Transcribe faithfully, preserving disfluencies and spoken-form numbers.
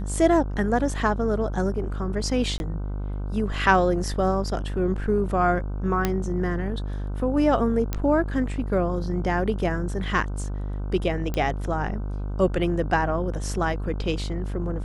Sit up and let us have a little elegant conversation. You howling swells ought to improve our minds and manners, for we are only poor country girls in dowdy gowns and hats," began the gadfly, opening the battle with a sly quotation from one of